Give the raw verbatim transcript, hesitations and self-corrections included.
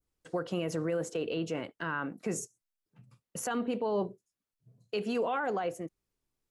working as a real estate agent? Um, because some people, if you are licensed